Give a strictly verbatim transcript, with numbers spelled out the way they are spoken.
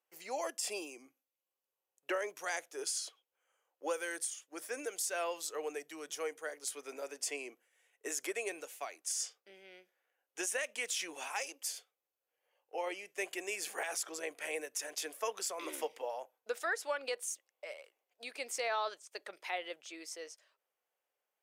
If your team, during practice, whether it's within themselves or when they do a joint practice with another team, is getting into fights, mm-hmm. does that get you hyped? Or are you thinking these rascals ain't paying attention? Focus on the football. The first one gets, you can say, oh, it's the competitive juices.